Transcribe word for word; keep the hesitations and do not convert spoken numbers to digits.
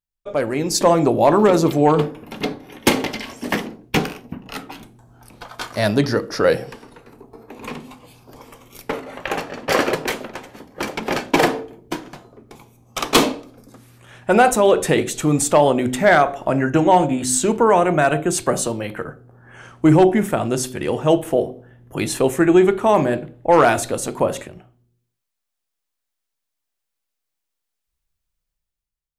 by reinstalling the water reservoir and the drip tray. And that's all it takes to install a new tap on your DeLonghi Super Automatic Espresso Maker. We hope you found this video helpful. Please feel free to leave a comment or ask us a question.